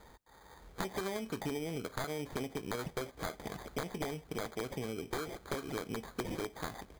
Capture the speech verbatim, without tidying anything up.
Thanks everyone for tuning in to the Cottonwood Syndicate Motorsports Podcast. Once again, we'd like to let you know that Bruce Court Whitney is your passion.